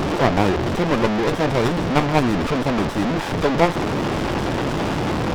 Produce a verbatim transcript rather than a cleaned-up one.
Kết quả này thêm một lần nữa cho thấy năm hai nghìn không trăm mười chín công tác